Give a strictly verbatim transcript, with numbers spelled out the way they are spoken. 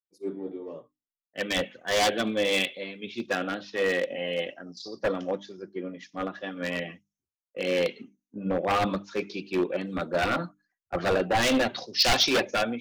זהות מדומה. אמת, היה גם אה, מישהי טענה שאנסו אותה למרות שזה כאילו נשמע לכם אה, אה, נורא מצחיק כי כאילו אין מגע, אבל עדיין התחושה שהיא יצאה